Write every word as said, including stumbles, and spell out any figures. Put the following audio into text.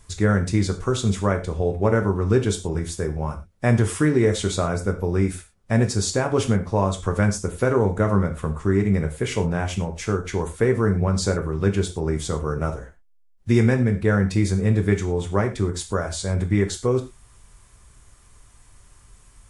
guarantees a person's right to hold whatever religious beliefs they want, and to freely exercise that belief, and its Establishment Clause prevents the federal government from creating an official national church or favoring one set of religious beliefs over another. The amendment guarantees an individual's right to express and to be exposed